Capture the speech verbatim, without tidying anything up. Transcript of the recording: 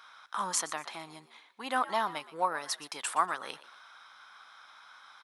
Oh, said D'Artagnan, we don't now make war as we did formerly.